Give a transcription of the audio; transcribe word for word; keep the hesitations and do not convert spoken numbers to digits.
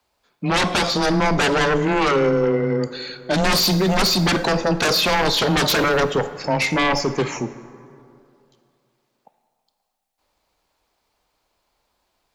Moi, personnellement, d'avoir vu euh, une, aussi, une aussi belle confrontation sur match aller-retour. Franchement, c'était fou.